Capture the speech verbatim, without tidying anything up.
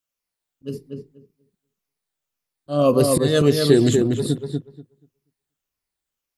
بس اه بس اه بس هي هي مش مش مش مش مش